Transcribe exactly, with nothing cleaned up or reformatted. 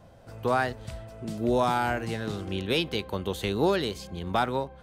actual Guardianes dos mil veinte con doce goles. Sin embargo,